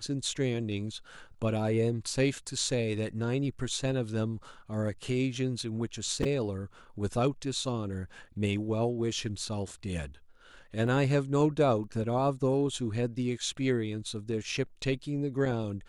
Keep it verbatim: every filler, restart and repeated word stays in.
and strandings, but I am safe to say that ninety percent of them are occasions in which a sailor, without dishonor, may well wish himself dead. And I have no doubt that of those who had the experience of their ship taking the ground,